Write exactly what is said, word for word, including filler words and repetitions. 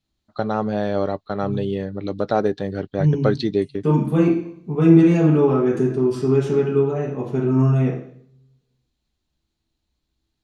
आपका नाम है और आपका नाम नहीं है, मतलब बता देते हैं घर पे आके हम्म। पर्ची देके। तो वही वही मेरे यहाँ भी लोग आ गए थे, तो सुबह सवेरे लोग आए और फिर उन्होंने